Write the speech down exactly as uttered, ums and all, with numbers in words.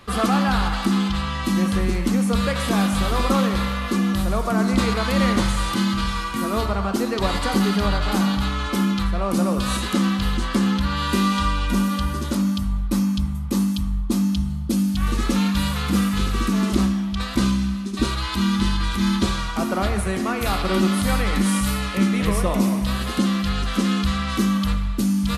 Zavala, desde Houston, Texas. Saludos, brother. Saludos para Lili Ramírez. Saludos para Matilde Guarchán, dice por acá. Saludos, saludos. A través de Maya Producciones, en vivo. Eso.